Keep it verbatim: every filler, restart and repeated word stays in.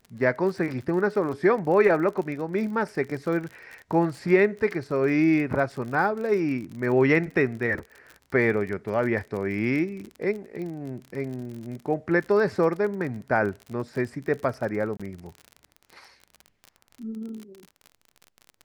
Ya conseguiste una solución. Voy, hablo conmigo misma, sé que soy consciente, que soy razonable y me voy a entender. Pero yo todavía estoy en, en, en un completo desorden mental. No sé si te pasaría lo mismo. Mm,